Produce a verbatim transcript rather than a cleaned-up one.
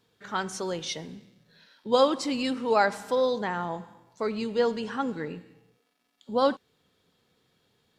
consolation. Woe to you who are full now, for you will be hungry. Woe